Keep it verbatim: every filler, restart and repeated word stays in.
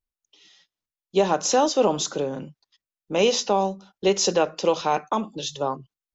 Hja hat sels weromskreaun, meastal lit se dat troch har amtnersdwaan.